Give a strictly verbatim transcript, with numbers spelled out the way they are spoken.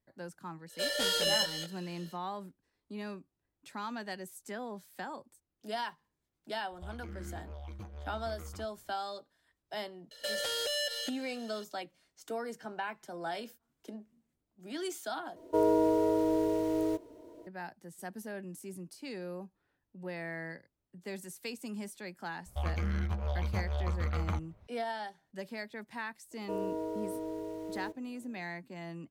those conversations sometimes yeah. when they involve, you know, trauma that is still felt. Yeah. Yeah, one hundred percent. Trauma that's still felt, and just hearing those, like, stories come back to life can really suck. About this episode in season two where there's this facing history class that our characters are in. Yeah. The character of Paxton, he's Japanese American,